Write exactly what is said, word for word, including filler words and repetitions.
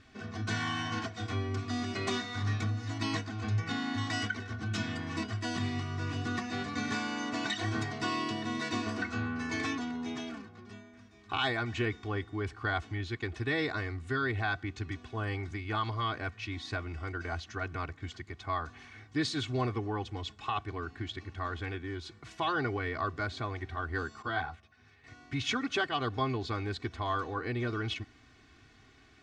Hi, I'm Jake Blake with Craft Music, and today I am very happy to be playing the Yamaha F G seven hundred S Dreadnought acoustic guitar. This is one of the world's most popular acoustic guitars, and it is far and away our best-selling guitar here at Craft. Be sure to check out our bundles on this guitar or any other instrument